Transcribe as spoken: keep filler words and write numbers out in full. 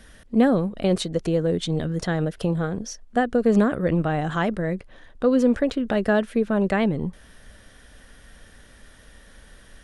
"No," answered the theologian of the time of King Hans. "That book is not written by a Heiberg, but was imprinted by Godfrey von Geiman."